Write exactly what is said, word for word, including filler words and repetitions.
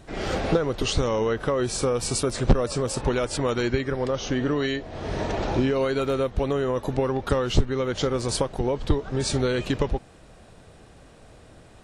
Nema tu šta, ovaj, kao i sa, sa svetskim prvacima, sa Poljacima, da, da igramo našu igru i, i ovaj, da, da, da ponovimo ovakvu borbu kao što je bila večera za svaku loptu. Mislim da je ekipa